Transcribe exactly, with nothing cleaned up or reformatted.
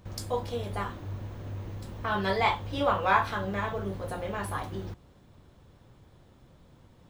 โอเคจ้ะตามนั้นแหละพี่หวังว่าครั้งหน้าบอลลูนคงจะไม่มาสายอีก